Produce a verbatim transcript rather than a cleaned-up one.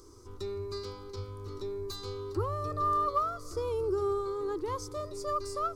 When I was single, I dressed in silk so